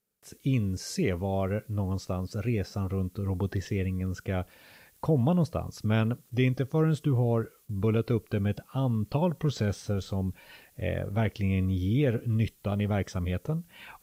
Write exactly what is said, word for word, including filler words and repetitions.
inse var någonstans resan runt robotiseringen ska komma någonstans. Men det är inte förrän du har bullat upp det med ett antal processer som eh, verkligen ger nyttan i verksamheten